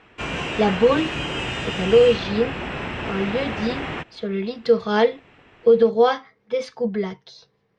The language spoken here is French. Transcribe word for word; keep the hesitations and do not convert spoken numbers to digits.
La Baule est à l'origine un lieu-dit sur le littoral au droit d'Escoublac.